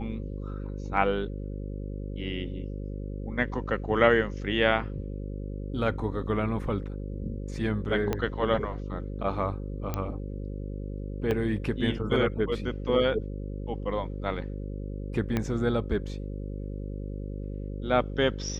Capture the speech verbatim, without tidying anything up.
sal y una Coca-Cola bien fría. La Coca-Cola no falta. Siempre. La Coca-Cola no falta. Ajá, ajá. Pero ¿y qué piensas y de la Pepsi? De toda... Oh, perdón, dale. ¿Qué piensas de la Pepsi? La Pepsi